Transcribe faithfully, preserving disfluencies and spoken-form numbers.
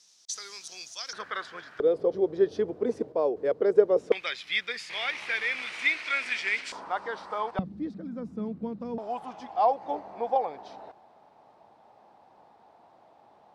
Várias operações de trânsito. O objetivo principal é a preservação das vidas. Nós seremos intransigentes na questão da fiscalização quanto ao uso de álcool no volante.